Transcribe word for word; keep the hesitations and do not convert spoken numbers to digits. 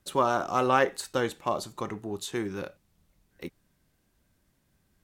That's why I liked those parts of God of War two that